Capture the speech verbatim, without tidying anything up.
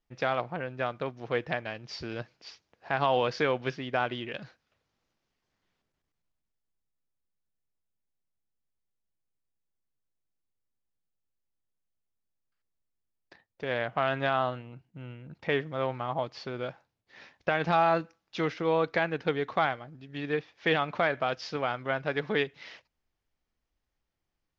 加了花生酱都不会太难吃。还好我室友不是意大利人。对，花生酱，嗯，配什么都蛮好吃的。但是它就说干的特别快嘛，你必须得非常快的把它吃完，不然它就会